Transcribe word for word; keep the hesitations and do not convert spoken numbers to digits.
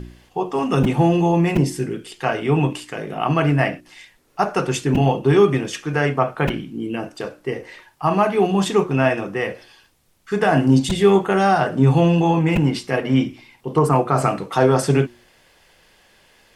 ほとんど日本語を目にする機会、読む機会があんまりない。あったとしても土曜日の宿題ばっかりになっちゃって、あまり面白くないので、普段日常から日本語を目にしたり、お父さんお母さんと会話する。